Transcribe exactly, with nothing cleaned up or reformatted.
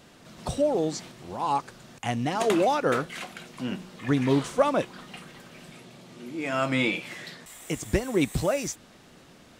corals, rock, and now water mm. removed from it. Yummy. It's been replaced.